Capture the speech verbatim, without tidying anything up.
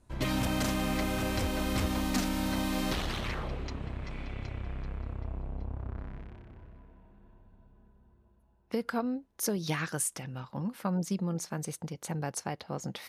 Willkommen zur Jahresdämmerung vom siebenundzwanzigsten Dezember zweitausendvierzehn.